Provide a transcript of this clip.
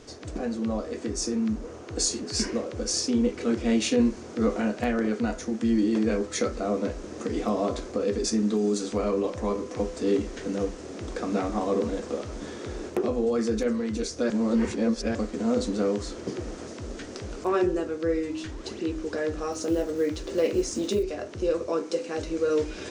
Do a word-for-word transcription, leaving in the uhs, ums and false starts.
Depends on like if it's in a, like a scenic location or an area of natural beauty, they'll shut down it pretty hard. But if it's indoors as well, like private property, then they'll come down hard on it. But otherwise, they're generally just there and if they fucking hurt themselves. I'm never rude to people going past. I'm never rude to police. You do get the odd dickhead who will